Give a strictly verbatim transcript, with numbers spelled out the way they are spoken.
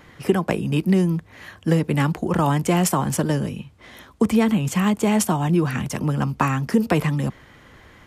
ขึ้นออกไปอีกนิดนึงเลยไปน้ำพุร้อนแจ้ซ้อนซะเลยอุทยานแห่งชาติแจ้ซ้อนอยู่ห่างจากเมืองลำปางขึ้นไปทางเหนือ